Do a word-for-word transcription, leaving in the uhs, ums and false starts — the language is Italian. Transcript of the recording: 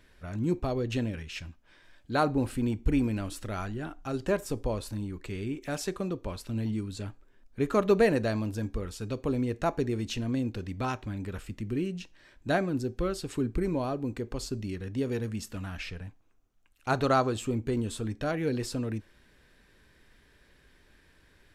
New Power Generation. L'album finì primo in Australia, al terzo posto in U K e al secondo posto negli U S A. Ricordo bene Diamonds and Pearls e dopo le mie tappe di avvicinamento di Batman e Graffiti Bridge, Diamonds and Pearls fu il primo album che posso dire di avere visto nascere. Adoravo il suo impegno solitario e le sonorità